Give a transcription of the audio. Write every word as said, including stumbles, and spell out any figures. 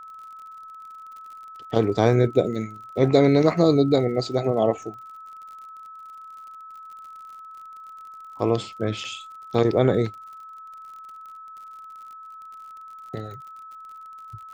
حلو، تعالى نبدأ من نبدأ مننا احنا ولا نبدأ من الناس اللي احنا نعرفهم؟ خلاص ماشي. طيب أنا إيه؟ مم.